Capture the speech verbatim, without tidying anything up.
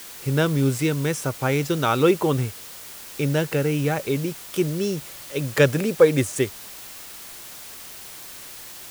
हिन म्यूज़ियम में सफ़ाईअ जो नालो ई कोन्हे। इन करे इहा एॾी किनी ऐं गदिली पई ॾिसिजे।